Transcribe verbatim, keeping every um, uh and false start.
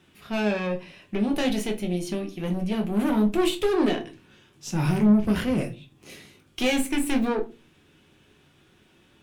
fera euh, le montage de cette émission, qui va nous dire bonjour en Pushtun. Sahar Moupacher. Qu'est-ce que c'est beau!